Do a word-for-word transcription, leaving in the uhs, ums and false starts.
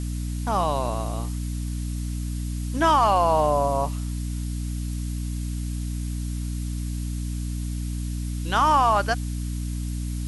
No. No. No, da